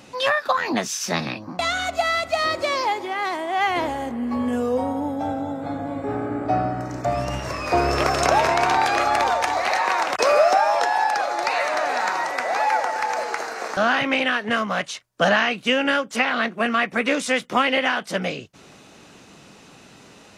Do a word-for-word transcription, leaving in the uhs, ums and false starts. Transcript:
You're going to sing. Yeah, yeah, yeah, yeah, yeah. No. I may not know much, but I do know talent when my producers point it out to me.